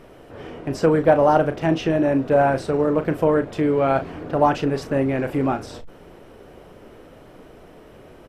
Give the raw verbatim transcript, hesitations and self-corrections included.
And so we've got a lot of attention, and uh, so we're looking forward to, uh, to launching this thing in a few months.